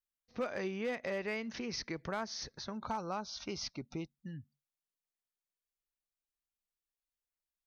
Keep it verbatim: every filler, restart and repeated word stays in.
På øyet er det en fiskeplass som kalles Fiskepytten.